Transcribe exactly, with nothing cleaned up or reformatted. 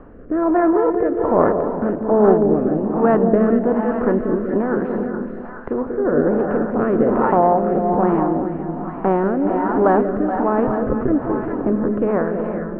Now there lived at court an old woman who had been the prince's nurse. To her he confided all his plans, and left his wife the princess in her care.